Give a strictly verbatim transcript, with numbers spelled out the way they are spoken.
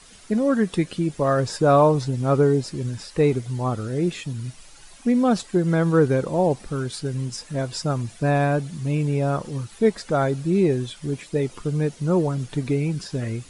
In order to keep ourselves and others in a state of moderation, we must remember that all persons have some fad, mania, or fixed ideas which they permit no one to gainsay.